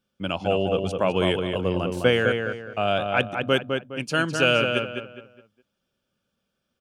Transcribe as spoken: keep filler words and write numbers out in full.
in a hole that was probably, probably a little unfair. Uh, I, but, but in terms, in terms of, of the,